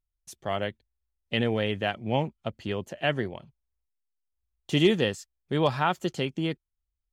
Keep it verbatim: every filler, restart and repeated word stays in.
this product in a way that won't appeal to everyone. To do this, we will have to take the